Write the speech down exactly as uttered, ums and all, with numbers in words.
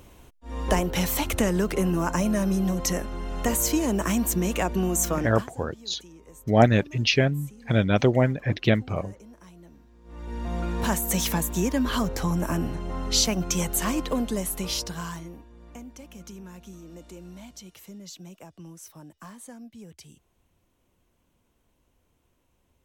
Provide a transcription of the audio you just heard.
Dein perfekter Look in nur einer Minute. Das vier in eins Make-up-Mousse von Airports. One at Incheon and another one at Gimpo. Passt sich fast jedem Hautton an. Schenkt dir Zeit und lässt dich strahlen. Entdecke die Magie mit dem Magic Finish Make-up-Mousse von Asam Beauty.